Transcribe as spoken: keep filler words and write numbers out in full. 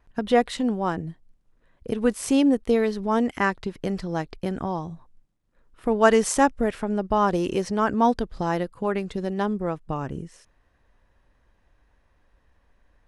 Objection one. It would seem that there is one active intellect in all. For what is separate from the body is not multiplied according to the number of bodies.